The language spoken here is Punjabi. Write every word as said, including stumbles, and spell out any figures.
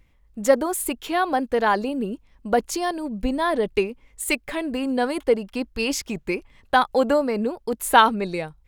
ਜਦੋਂ ਸਿੱਖਿਆ ਮੰਤਰਾਲੇ ਨੇ ਬੱਚਿਆਂ ਨੂੰ ਬਿਨਾਂ ਰੱਟੇ ਸਿੱਖਣ ਦੇ ਨਵੇਂ ਤਰੀਕੇ ਪੇਸ਼ ਕੀਤੇ ਤਾਂ ਉਦੋਂ ਮੈਨੂੰ ਉਤਸ਼ਾਹ ਮਿਲਿਆ।